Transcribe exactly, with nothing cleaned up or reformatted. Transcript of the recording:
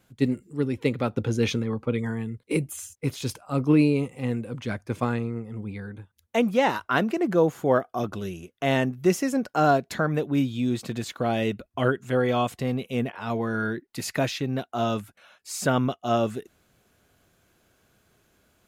didn't really think about the position they were putting her in. It's it's just ugly and objectifying and weird. And yeah, I'm going to go for ugly. And this isn't a term that we use to describe art very often in our discussion of some of